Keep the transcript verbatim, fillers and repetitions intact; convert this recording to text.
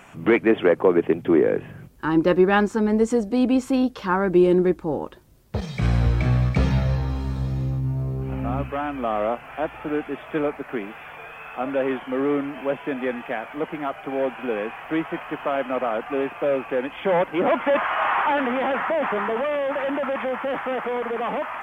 break this record within two years. I'm Debbie Ransom, and this is B B C Caribbean Report. Now Brian Lara, absolutely still at the crease, under his maroon West Indian cap, looking up towards Lewis. three sixty-five not out. Lewis bowls to him. It's short. He hooks it, and he has broken the world individual test record with a hook.